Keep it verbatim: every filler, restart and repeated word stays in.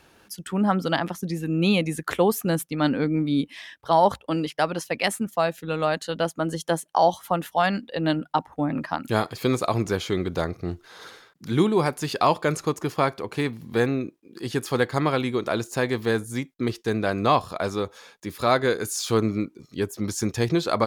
zu tun haben, sondern einfach so diese Nähe, diese Closeness, die man irgendwie braucht. Und ich glaube, das vergessen voll viele Leute, dass man sich das auch von FreundInnen abholen kann. Ja, ich finde das auch einen sehr schönen Gedanken. Lulu hat sich auch ganz kurz gefragt, okay, wenn ich jetzt vor der Kamera liege und alles zeige, wer sieht mich denn dann noch? Also die Frage ist schon jetzt ein bisschen technisch, aber